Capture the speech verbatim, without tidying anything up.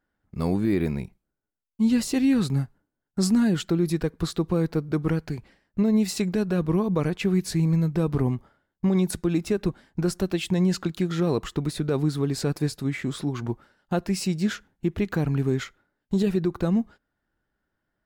Но уверенный. «Я серьезно. Знаю, что люди так поступают от доброты, но не всегда добро оборачивается именно добром. Муниципалитету достаточно нескольких жалоб, чтобы сюда вызвали соответствующую службу, а ты сидишь и прикармливаешь. Я веду к тому,